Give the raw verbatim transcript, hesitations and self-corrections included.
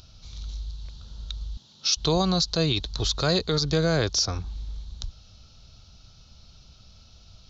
Что она стоит, пускай разбирается.